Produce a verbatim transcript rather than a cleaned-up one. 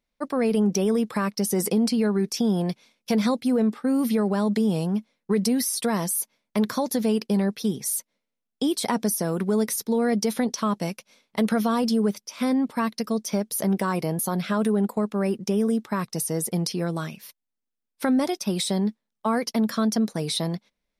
Incorporating daily practices into your routine can help you improve your well-being, reduce stress, and cultivate inner peace. Each episode will explore a different topic and provide you with ten practical tips and guidance on how to incorporate daily practices into your life. From meditation, art, and contemplation,